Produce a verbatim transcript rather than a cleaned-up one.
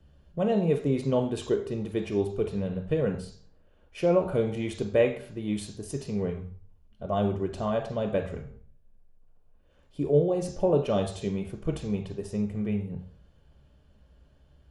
When any of these nondescript individuals put in an appearance, Sherlock Holmes used to beg for the use of the sitting room, and I would retire to my bedroom. He always apologised to me for putting me to this inconvenience.